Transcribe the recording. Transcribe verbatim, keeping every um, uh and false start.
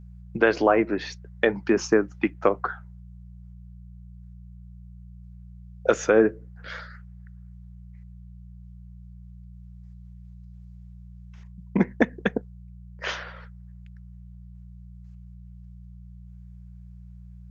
das lives N P C do TikTok. A sério.